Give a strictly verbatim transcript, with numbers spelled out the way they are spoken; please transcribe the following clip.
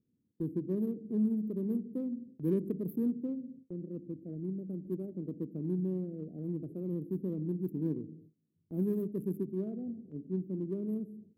se supone un incremento del ocho por ciento con respecto a la misma cantidad, con respecto al mismo al año pasado, el ejercicio de dos mil diecinueve, año en el que se situaba en quince millones